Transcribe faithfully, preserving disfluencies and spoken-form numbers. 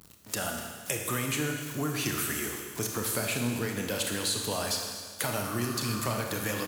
Done. At Grainger, we're here for you with professional-grade industrial supplies. Count on real-time product availability.